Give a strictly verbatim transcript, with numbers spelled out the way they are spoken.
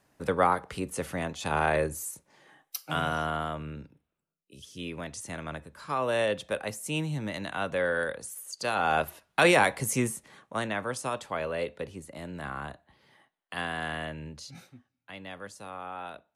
the Rock Pizza franchise. Um, he went to Santa Monica College, but I've seen him in other stuff. Oh, yeah, because he's, well, I never saw Twilight, but he's in that. And I never saw